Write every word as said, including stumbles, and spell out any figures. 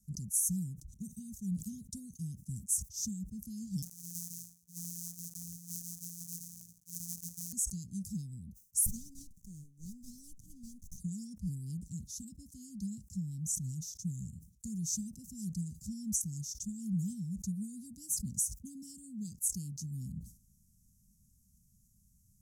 Did soap are offering outdoor outfits. Shopify has got you covered. Sign up for a one dollar per month trial period at shopify.com slash try. Go to shopify.com slash try now to grow your business, no matter what stage you're in.